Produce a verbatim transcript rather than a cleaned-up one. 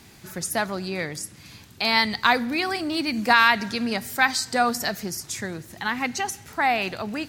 for several years. And I really needed God to give me a fresh dose of his truth. And I had just prayed a week